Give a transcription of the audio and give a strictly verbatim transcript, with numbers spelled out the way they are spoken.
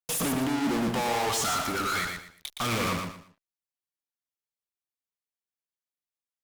freddure, un po' satira, dai. Allora,